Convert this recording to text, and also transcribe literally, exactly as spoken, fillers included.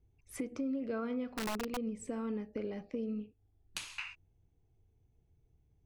Sitini gawanya kwa mbili ni sawa na thelathini.